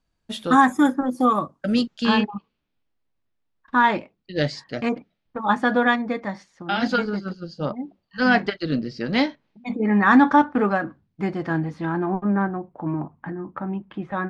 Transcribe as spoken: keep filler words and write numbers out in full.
人、あ、そうそうそう。ミッキあの、はい。ーでしたっけ？えっと、朝ドラに出た人あ、ね、そうそうそう出てたそうそう。ね。がはい。出てるんですよね。出てるね。あのカップルが出てたんですよ。あの女の子も、あの、神木さん